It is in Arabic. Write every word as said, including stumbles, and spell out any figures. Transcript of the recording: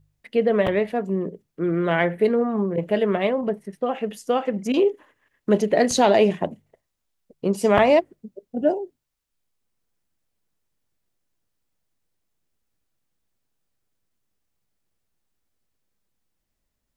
كده معرفة بن... عارفينهم بنتكلم معاهم، بس صاحب الصاحب دي ما تتقالش على اي حد. انت معايا كده؟